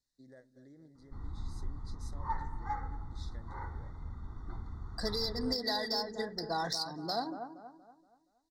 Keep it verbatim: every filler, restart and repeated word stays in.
İlerleyemeyeceğin bir iş senin için sadece zulüm, işkence oluyor. Kariyerinde ilerleyebilirdi garsonda.